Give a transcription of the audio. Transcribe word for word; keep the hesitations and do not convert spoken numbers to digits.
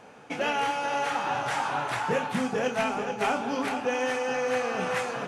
del più della namunde